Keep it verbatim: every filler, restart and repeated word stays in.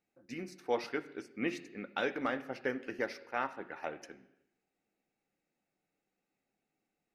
Dienstvorschrift ist nicht in allgemeinverständlicher Sprache gehalten.